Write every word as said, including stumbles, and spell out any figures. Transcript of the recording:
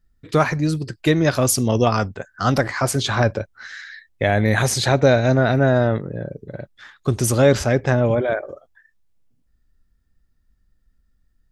واحد يظبط الكيمياء خلاص الموضوع عدى. عندك حسن شحاتة، يعني حسن شحاتة انا انا كنت صغير ساعتها ولا.